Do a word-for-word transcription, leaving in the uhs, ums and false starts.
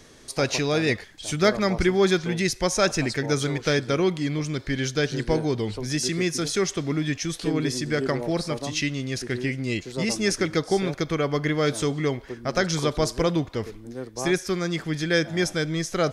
ста человек. Сюда к нам привозят людей-спасателей, когда заметают дороги и нужно переждать непогоду. Здесь имеется все, чтобы люди чувствовали себя комфортно в течение нескольких дней. Есть несколько комнат, которые обогреваются углем, а также запас продуктов. Средства на них выделяет местная администрация.